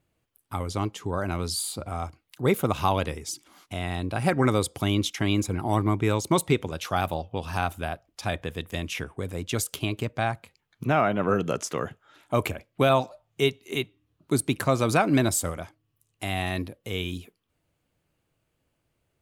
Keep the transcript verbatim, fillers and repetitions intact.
I was on tour and I was uh, away for the holidays. And I had one of those planes, trains, and automobiles. Most people that travel will have that type of adventure where they just can't get back. No, I never heard that story. Okay. Well, it it was because I was out in Minnesota and a